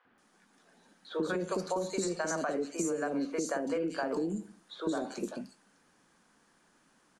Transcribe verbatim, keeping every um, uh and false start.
Sus restos fósiles han aparecido en la meseta del Karoo, Sudáfrica.